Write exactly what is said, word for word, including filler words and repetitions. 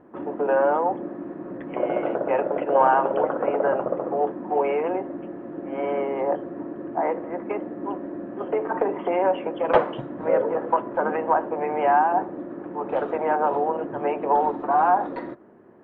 cinturão e quero continuar muito ainda com, com eles. E aí eu disse que tudo, tudo tem para crescer, acho que eu quero ver as minhas fotos cada vez mais para o M M A, eu quero ter minhas alunas também que vão lutar.